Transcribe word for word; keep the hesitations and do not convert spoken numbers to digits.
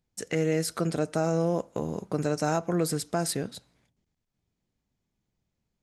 eres contratado o contratada por los espacios